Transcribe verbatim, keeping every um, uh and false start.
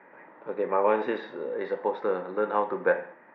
okay my one says uh is a poster learn how to bet